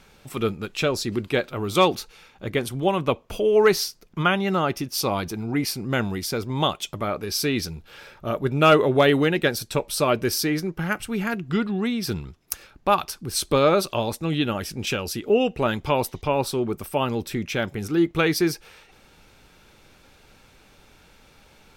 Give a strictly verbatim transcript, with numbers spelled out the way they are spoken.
confident that Chelsea would get a result against one of the poorest Man United sides in recent memory says much about this season. Uh, with no away win against a top side this season, perhaps we had good reason. But with Spurs, Arsenal, United and Chelsea all playing past the parcel with the final two Champions League places,